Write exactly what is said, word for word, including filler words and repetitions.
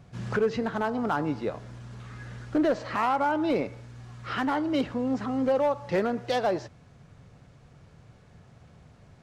그러신 하나님은 아니지요. 근데 사람이 하나님의 형상대로 되는 때가 있어요.